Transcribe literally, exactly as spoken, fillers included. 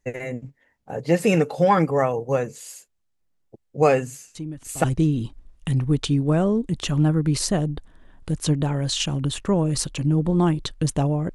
and uh, just seeing the corn grow was was by thee, and wit ye well it shall never be said that Sir Darras shall destroy such a noble knight as thou art.